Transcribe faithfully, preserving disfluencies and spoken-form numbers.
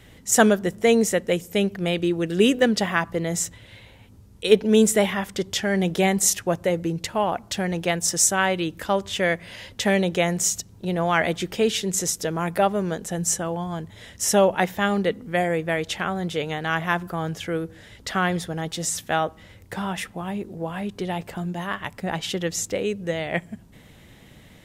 some of the things that they think maybe would lead them to happiness, it means they have to turn against what they've been taught, turn against society, culture, turn against, you know, our education system, our governments, and so on. So I found it very, very challenging, and I have gone through times when I just felt, gosh, why, why did I come back? I should have stayed there.